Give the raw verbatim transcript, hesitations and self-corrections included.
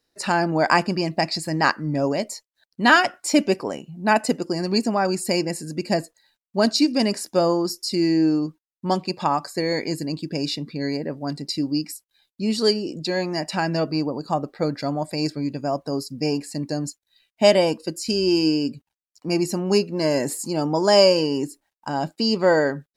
time where I can be infectious and not know it. Not typically, not typically. And the reason why we say this is because once you've been exposed to monkeypox, there is an incubation period of one to two weeks. Usually during that time, there'll be what we call the prodromal phase, where you develop those vague symptoms, headache, fatigue, maybe some weakness, you know, malaise, uh, fever,